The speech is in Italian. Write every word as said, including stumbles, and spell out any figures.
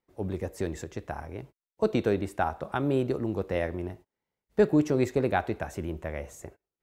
obbligazioni societarie, o titoli di Stato a medio-lungo termine, per cui c'è un rischio legato ai tassi di interesse.